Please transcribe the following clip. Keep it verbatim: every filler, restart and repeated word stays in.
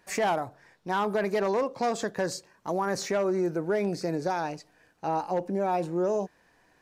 shadow. Now I'm going to get a little closer because I want to show you the rings in his eyes. Uh, open your eyes real.